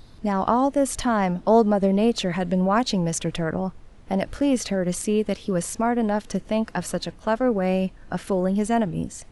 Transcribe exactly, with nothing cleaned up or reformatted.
Now all this time, Old Mother Nature had been watching Mister Turtle, and it pleased her to see that he was smart enough to think of such a clever way of fooling his enemies.